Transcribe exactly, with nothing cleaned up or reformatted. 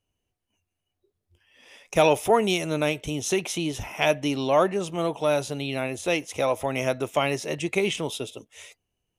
California in the nineteen sixties had the largest middle class in the United States. California had the finest educational system.